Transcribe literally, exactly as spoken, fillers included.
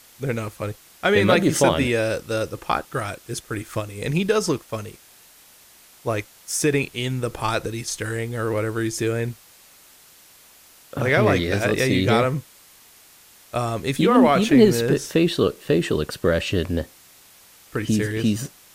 They're not funny. I mean, like you said, the uh, the the pot grot is pretty funny, and he does look funny. Like sitting in the pot that he's stirring or whatever he's doing. Like, oh, I like that. Yeah, you got him. Um, if you even, are watching even his this, facial facial expression, pretty he's, serious. He's